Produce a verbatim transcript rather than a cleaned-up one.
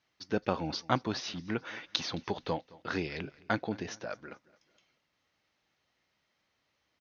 d'apparence impossible qui sont pourtant réelles, incontestables.